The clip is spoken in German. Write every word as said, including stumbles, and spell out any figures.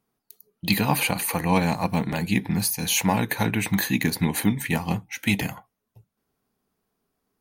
Die Grafschaft verlor er aber im Ergebnis des Schmalkaldischen Krieges nur fünf Jahre später.